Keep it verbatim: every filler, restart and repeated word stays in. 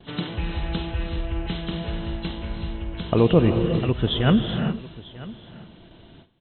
Hallo Tori. Hallo Christian.